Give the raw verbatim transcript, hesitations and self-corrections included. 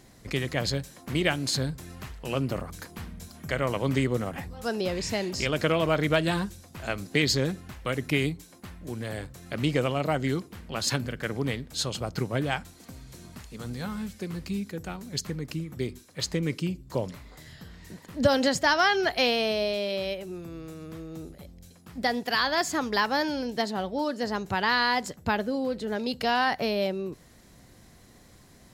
Aquella casa mirant-se l'enderroc. Carola, bon dia i bona hora. Bon dia, Vicenç. I la Carola va arribar allà amb pesa perquè una amiga de la ràdio, la Sandra Carbonell, se'ls va trobar allà i van dir, ah, estem aquí, què tal? Estem aquí. Bé, estem aquí com? Doncs estaven... Eh... D'entrada semblaven desvalguts, desemparats, perduts, una mica... Eh...